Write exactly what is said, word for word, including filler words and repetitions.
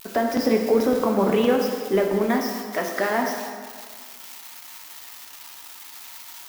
Importantes recursos como ríos, lagunas, cascadas.